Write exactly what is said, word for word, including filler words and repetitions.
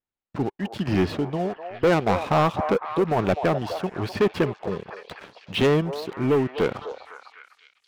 Pour utiliser ce nom, Bernard Hart demande la permission au septième comte, James Lowther.